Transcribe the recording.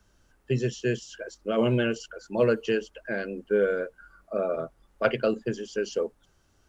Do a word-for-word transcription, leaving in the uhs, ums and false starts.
physicists, astronomers, cosmologists, and uh, uh, particle physicists. So